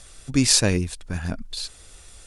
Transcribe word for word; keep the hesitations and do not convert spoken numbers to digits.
be saved, perhaps.